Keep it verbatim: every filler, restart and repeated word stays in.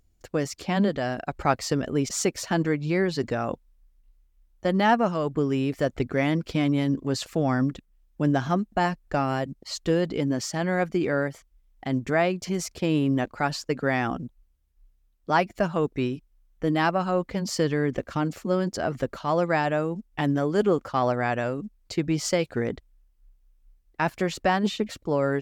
was Canada approximately six hundred years ago. The Navajo believe that the Grand Canyon was formed when the humpback god stood in the center of the earth and dragged his cane across the ground. Like the Hopi, the Navajo consider the confluence of the Colorado and the Little Colorado to be sacred. After Spanish explorers